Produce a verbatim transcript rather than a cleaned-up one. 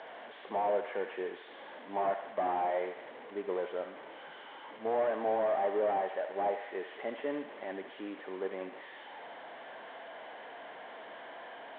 smaller churches marked by legalism, more and more I realized that life is tension and the key to living